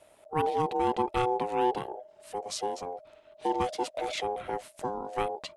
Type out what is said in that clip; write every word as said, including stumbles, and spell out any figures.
When he had made an end of reading for the season, he let his passion have full vent.